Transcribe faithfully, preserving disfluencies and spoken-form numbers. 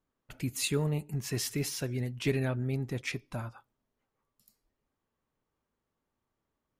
La partizione in sé stessa viene generalmente accettata.